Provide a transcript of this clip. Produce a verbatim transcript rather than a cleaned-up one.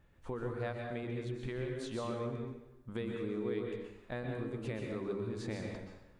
Porter half made his appearance, yawning, vaguely awake, and with a candle in his hand.